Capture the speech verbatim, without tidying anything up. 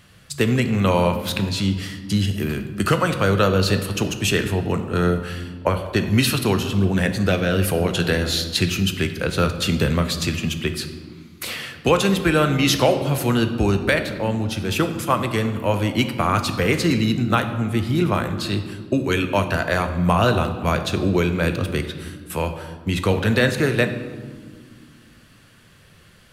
stemningen og, skal man sige, de øh, bekymringsbreve, der har været sendt fra to specialforbund, øh, og den misforståelse, som Lone Hansen, der har været i forhold til deres tilsynspligt, altså Team Danmarks tilsynspligt. Bordtennisspilleren Mie Skov har fundet både bat og motivation frem igen, og vil ikke bare tilbage til eliten, nej, hun vil hele vejen til O L, og der er meget lang vej til O L med alt respekt for Mie Skov. Den danske land